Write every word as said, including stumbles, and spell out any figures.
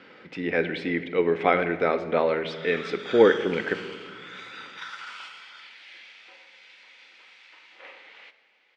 T has received over five hundred thousand dollars in support from the crypto